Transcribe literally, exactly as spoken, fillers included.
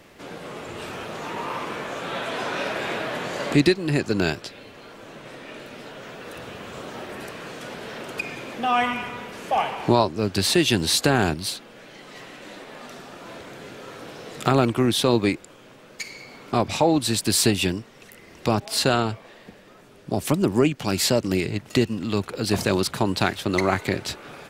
He didn't hit the net. Nine, five. Well, the decision stands. Alan Grusolby upholds his decision, but uh, well, from the replay, suddenly it didn't look as if there was contact from the racket.